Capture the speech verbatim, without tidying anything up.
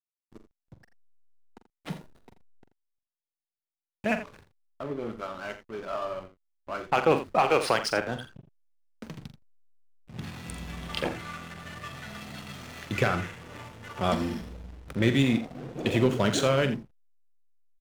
Yeah. I would go down actually. Uh, like I'll go. I'll go flank side then. Okay. You can. Um, maybe if you go flank side,